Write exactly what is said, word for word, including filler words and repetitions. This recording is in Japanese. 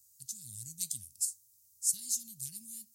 一応やるべきなんです。最初に誰もやっ